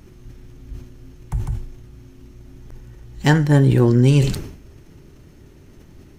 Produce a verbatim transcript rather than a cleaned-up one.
And then you'll need